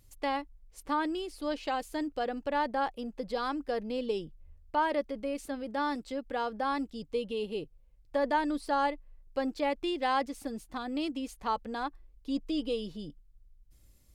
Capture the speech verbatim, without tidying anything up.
आस्तै स्थानी स्वशासन परंपरा दा इंतजाम करने लेई भारत दे संविधान च प्रावधान कीते गे हे, तदानुसार पंचैती राज संस्थानें दी स्थापना कीती गेई ही।